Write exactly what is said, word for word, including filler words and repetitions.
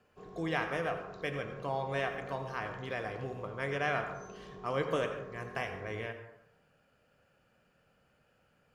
กูอยากได้แบบเป็นเหมือนกองเลยอ่ะเป็นกองถ่ายมีหลายๆมุมอ่ะแม่งจะได้แบบเอาไว้เปิดงานแต่งอะไรเงี้ย